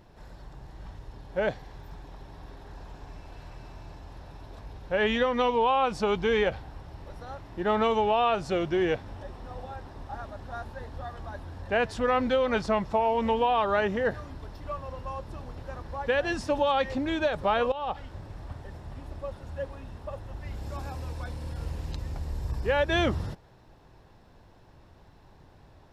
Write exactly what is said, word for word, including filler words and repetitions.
Hey. Hey, you don't know the laws though, do you? What's up? You don't know the laws though, do you? Hey, you know what? I have a Class A driver's license. That's what I'm doing, is I'm following the law right here. But you don't know the law too. When you got a bike, that is the law. I can do that by law. You're supposed to stay where you're supposed to be. You don't have no right to do it. Yeah, I do.